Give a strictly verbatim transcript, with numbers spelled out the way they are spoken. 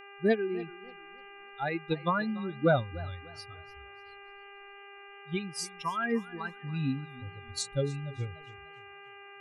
Verily, I divine you well, my disciples. Ye strive like me for the bestowing virtue.